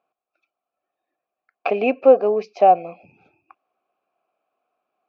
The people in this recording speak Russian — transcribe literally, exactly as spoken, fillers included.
клипы галустяна.